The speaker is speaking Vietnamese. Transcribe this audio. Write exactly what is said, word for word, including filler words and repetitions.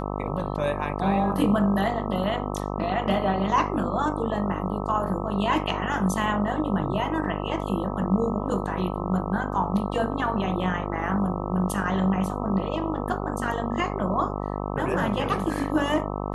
kiểu mình thuê hai cái ờ, thì mình để để để để để, để lát nữa tôi lên mạng tôi coi thử coi giá cả nó làm sao. Nếu như mà giá nó rẻ thì mình mua cũng được, tại vì tụi mình nó còn đi chơi với nhau dài dài mà mình mình xài lần này xong mình để em mình cất mình xài lần khác nữa. Nếu mà giá đắt thì tôi thuê.